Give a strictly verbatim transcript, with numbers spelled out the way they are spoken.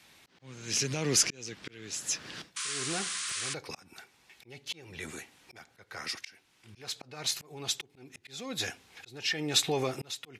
Если на русский язык перевести. Трудно, але дакладна. Някемлівы, мякка кажучы. Для спадарства ў наступным эпізодзе значэнне слова настолькі